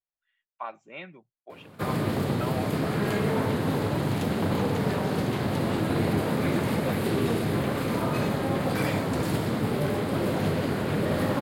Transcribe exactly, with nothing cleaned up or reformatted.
fazendo, poxa, tá então,